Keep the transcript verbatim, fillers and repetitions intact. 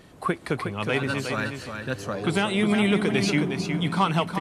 quick cooking, are they? That's right. That's right. Because when you look at this, you you can't help